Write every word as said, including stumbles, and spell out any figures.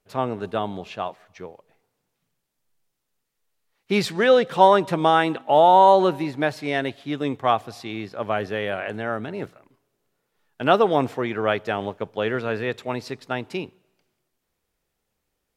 The tongue of the dumb will shout for joy. He's really calling to mind all of these messianic healing prophecies of Isaiah, and there are many of them. Another one for you to write down, look up later, is Isaiah twenty-six nineteen.